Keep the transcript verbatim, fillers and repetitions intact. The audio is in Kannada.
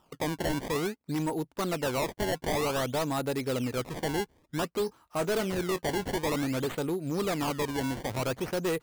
ತಂತ್ರಾಂಶವು ನಿಮ್ಮ ಉತ್ಪನ್ನದ ವಾಸ್ತವಪ್ರಾಯವಾದ ಮಾದರಿಗಳನ್ನು ರಚಿಸಲು ಮತ್ತು ಅದರ ಮೇಲೆ ಪರೀಕ್ಷೆಗಳನ್ನು ನಡೆಸಲು ಮೂಲ ಮಾದರಿಯನ್ನು ಸಹ ರಚಿಸದೆ